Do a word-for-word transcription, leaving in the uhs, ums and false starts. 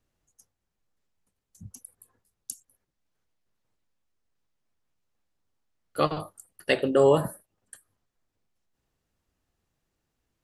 Có taekwondo á.